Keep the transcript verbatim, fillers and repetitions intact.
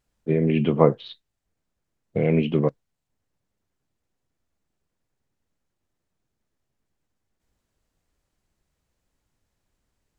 هي مش ديفايس. هي مش ديفايس.